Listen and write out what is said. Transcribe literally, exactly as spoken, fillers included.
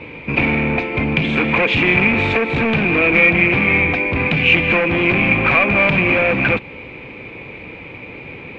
少し切なげに瞳輝か